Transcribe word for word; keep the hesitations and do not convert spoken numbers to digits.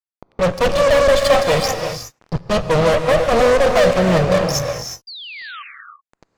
We're taking over shelters to people who are unfamiliar with bedroom windows.